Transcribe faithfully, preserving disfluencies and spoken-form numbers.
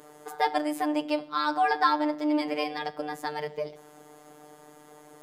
പ്രതിസന്ധിക്കും ആഗോളതാപനത്തിനുമെതിരെ നടക്കുന്ന സമരത്തിൽ